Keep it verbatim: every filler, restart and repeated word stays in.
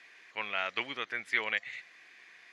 con la dovuta attenzione.